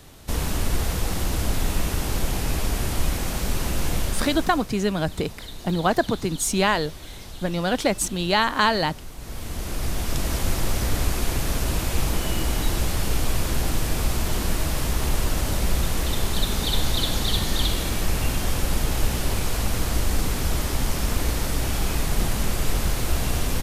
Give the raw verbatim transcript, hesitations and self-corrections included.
מפחיד אותם, אותי זה מרתק. אני רואה את הפוטנציאל, ואני אומרת לעצמי, יא אללה.